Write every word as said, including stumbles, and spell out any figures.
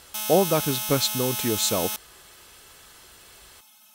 all that is best known to yourself